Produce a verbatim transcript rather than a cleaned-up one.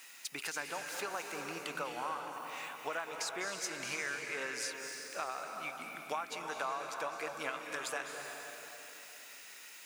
because I don't feel like they need to go on. What I'm experiencing here is uh, you, you, watching the dogs don't get, you know, there's that